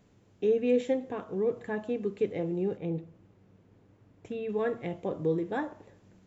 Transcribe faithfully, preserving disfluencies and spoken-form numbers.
Aviation Park Road Kaki Bukit Avenue and T One Airport Boulevard